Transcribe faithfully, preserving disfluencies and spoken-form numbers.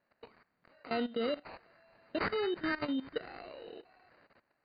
And it, and I know.